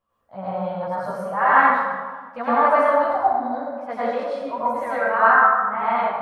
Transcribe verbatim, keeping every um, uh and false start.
é, na sociedade, tem uma coisa muito comum que, se a gente observar, né,